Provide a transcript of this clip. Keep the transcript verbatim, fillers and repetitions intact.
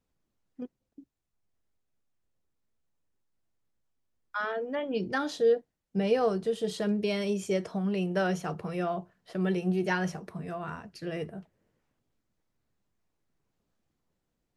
啊，那你当时没有就是身边一些同龄的小朋友，什么邻居家的小朋友啊之类的？